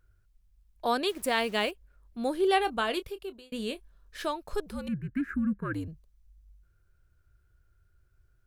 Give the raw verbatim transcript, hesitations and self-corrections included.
অনেক জায়গায় মহিলারা বাড়ি থেকে বেরিয়ে শঙ্খধ্বনি দিতে শুরু করেন।